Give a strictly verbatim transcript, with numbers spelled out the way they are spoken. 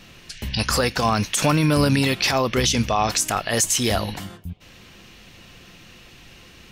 and click on twenty millimeter calibration box.stl.